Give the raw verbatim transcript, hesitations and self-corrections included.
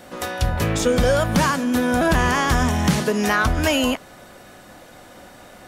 So look right in her eye, but not me.